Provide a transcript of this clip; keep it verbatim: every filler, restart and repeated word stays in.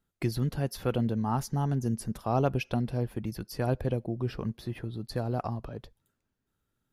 Gesundheitsfördernde Maßnahmen sind zentraler Bestandteil für die sozialpädagogische und psychosoziale Arbeit.